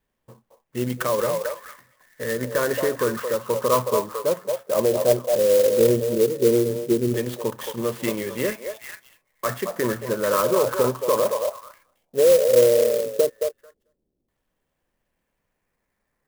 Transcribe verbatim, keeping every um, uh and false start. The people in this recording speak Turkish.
diye bir kavram. Ee, bir tane şey koymuşlar, fotoğraf koymuşlar. İşte Amerikan e, denizcileri, deniz, derin deniz korkusunu nasıl yeniyor diye. Açık denizciler abi, okyanustalar. Ve e,